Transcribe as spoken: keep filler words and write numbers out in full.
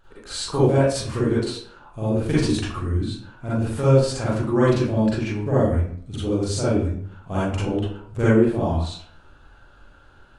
Corvettes and frigates are the fittest to cruise, and the first have the great advantage of rowing as well as sailing, I am told, very fast.